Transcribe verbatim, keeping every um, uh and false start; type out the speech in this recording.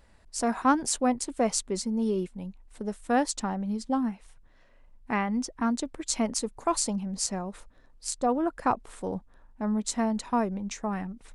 So Hans went to vespers in the evening for the first time in his life, and, under pretence of crossing himself, stole a cupful and returned home in triumph.